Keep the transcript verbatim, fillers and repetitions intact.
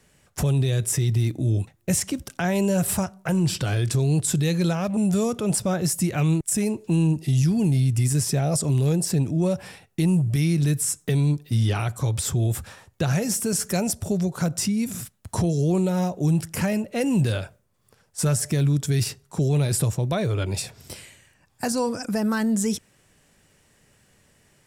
von der C D U. Es gibt eine Veranstaltung, zu der geladen wird, und zwar ist die am zehnten Juni dieses Jahres um neunzehn Uhr in Belitz im Jakobshof. Da heißt es ganz provokativ: Corona und kein Ende. Saskia Ludwig, Corona ist doch vorbei, oder nicht? Also wenn man sich